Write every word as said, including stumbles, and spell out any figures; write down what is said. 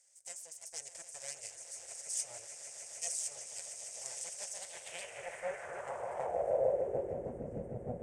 Das ist erstmal eine Köpfe reingehen. Das ist schon, das ist schon.